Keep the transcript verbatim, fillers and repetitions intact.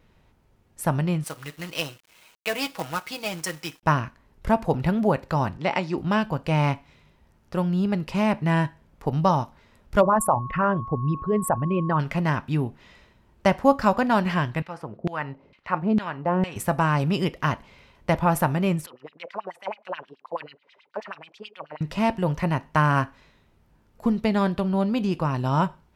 สามเณรสมนึกนั่นเองแกเรียกผมว่าพี่เนนจนติดปากเพราะผมทั้งบวชก่อนและอายุมากกว่าแกตรงนี้มันแคบนะผมบอกเพราะว่าสองข้างผมมีเพื่อนสามเณรนอนขนาบอยู่แต่พวกเขาก็นอนห่างกันพอสมควรทำให้นอนได้สบายไม่อึดอัดแต่พอสามเณรสมนึกเข้ามาแทรกกลางอีกคนก็ทำให้ที่ตรงนั้นแคบลงถนัดตาคุณไปนอนตรงโน้นไม่ดีกว่าเหรอ